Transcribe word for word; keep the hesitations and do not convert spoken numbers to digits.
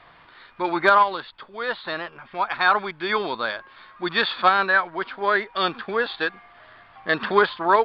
But we got all this twist in it, and what, how do we deal with that? We just find out which way untwist it and twist the rope